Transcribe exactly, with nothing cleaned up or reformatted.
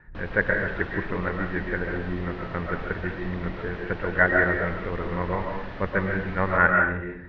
czekać, aż cię puszczą na wizję w telewizji, no to tam za czterdzieści minut się przeczołgali razem z tą rozmową. Potem żona i